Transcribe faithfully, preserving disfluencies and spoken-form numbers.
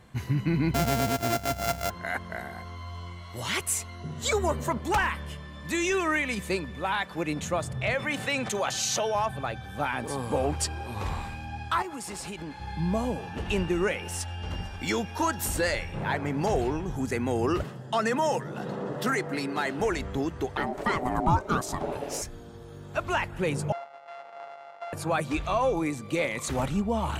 What? You work for Black! Do you really think Black would entrust everything to a show-off like Vance Bolt? I was his hidden mole in the race. You could say I'm a mole who's a mole on a mole, tripling my molitude to unfathomable awesomeness. A Black plays. That's why he always gets what he wants.